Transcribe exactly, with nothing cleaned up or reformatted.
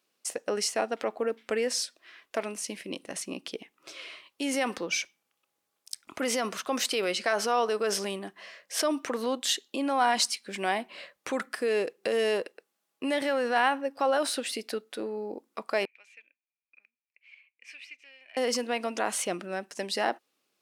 A elasticidade da procura por preço torna-se infinita, assim aqui é. Exemplos. Por exemplo, os combustíveis, gasóleo, gasolina, são produtos inelásticos, não é? Porque, uh, na realidade, qual é o substituto? Ok, pode ser... substituto a gente vai encontrar sempre, não é? Podemos já